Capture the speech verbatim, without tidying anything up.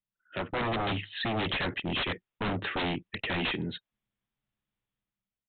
I've won the Senior Championship on three occasions.